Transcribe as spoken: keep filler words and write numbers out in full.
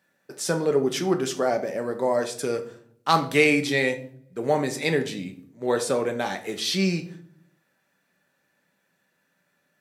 similar to what you were describing in regards to I'm gauging the woman's energy more so than not. If she